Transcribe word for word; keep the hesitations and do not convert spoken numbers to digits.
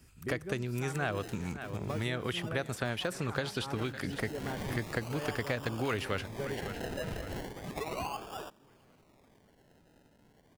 Как-то, не, не знаю, вот мне очень приятно с вами общаться, но кажется, что вы как, как, как будто какая-то горечь ваша.